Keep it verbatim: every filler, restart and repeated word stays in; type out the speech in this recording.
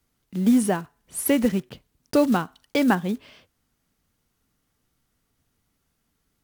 Lisa, Cédric, Thomas et Marie